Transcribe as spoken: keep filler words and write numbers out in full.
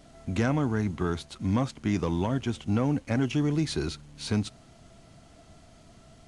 Gamma-ray bursts must be the largest known energy releases since